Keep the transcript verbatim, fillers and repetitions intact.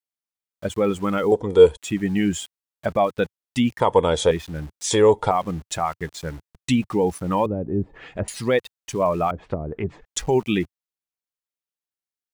as well as when I open the T V news about the decarbonization and zero carbon targets and degrowth and all that is a threat to our lifestyle. It's totally